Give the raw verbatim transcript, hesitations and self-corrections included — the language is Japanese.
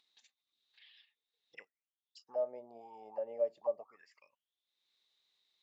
ちなみに何が一番得意ですか？